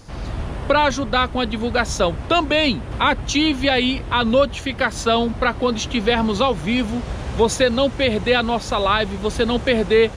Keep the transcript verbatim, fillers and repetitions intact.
para ajudar com a divulgação. Também ative aí a notificação para quando estivermos ao vivo, você não perder a nossa live, você não perder